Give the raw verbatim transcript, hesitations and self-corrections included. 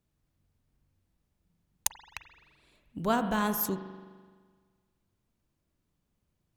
Buah basuk.